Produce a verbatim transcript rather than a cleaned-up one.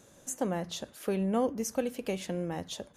Questo match fu il No Disqualification Match.